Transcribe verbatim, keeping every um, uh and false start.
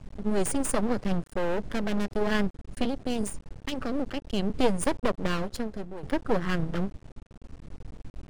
người sinh sống ở thành phố Cabanatuan, Philippines, anh có một cách kiếm tiền rất độc đáo trong thời buổi các cửa hàng đóng